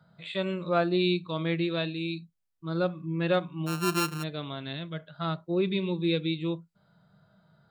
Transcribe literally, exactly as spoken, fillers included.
action वाली, comedy वाली, मतलब मेरा मूवी देखने का मन है, बट हाँ कोई भी मूवी अभी जो